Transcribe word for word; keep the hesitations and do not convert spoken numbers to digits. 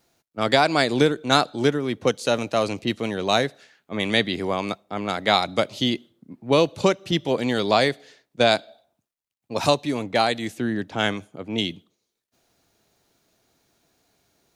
Now, God might lit- not literally put seven thousand people in your life. I mean, maybe he will. I'm not, I'm not God. But he will put people in your life that will help you and guide you through your time of need.